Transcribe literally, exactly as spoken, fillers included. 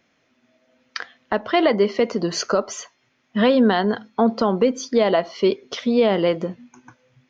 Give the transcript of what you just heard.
Après la défaite de Skops, Rayman entend Betilla la Fée crier à l'aide.